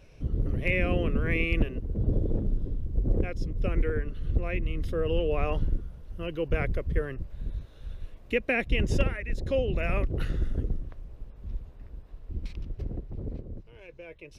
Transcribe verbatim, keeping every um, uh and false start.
and hail and rain, and had some thunder and lightning for a little while. I'll go back up here and get back inside. It's cold out. All right, back inside.